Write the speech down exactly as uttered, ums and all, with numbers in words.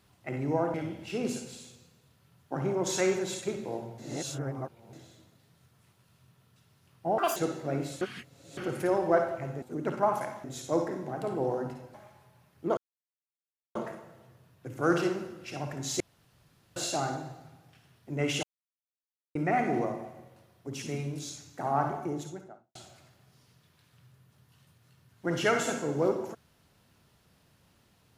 and you are in Jesus, for he will save his people. All this took place to fulfill what had been through the prophet and spoken by the Lord. Look, look, the virgin shall conceive a son, and they shall call him Emmanuel, which means God is with us. When Joseph awoke from